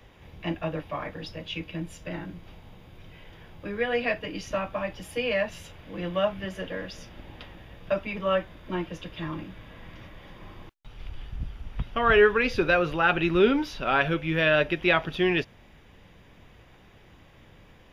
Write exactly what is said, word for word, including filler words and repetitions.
and other fibers that you can spin. We really hope that you stop by to see us. We love visitors. Hope you like Lancaster County. All right, everybody, so that was Labadee Looms. I hope you uh, get the opportunity to